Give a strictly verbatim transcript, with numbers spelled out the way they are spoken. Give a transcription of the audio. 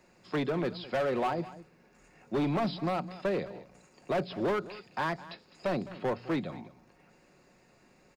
freedom, its very life. We must not fail. Let's work, act, think for freedom.